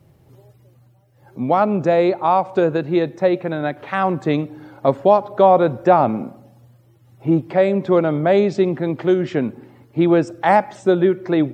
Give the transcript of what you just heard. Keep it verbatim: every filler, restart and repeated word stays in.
One day after that he had taken an accounting of what God had done, he came to an amazing conclusion. He was absolutely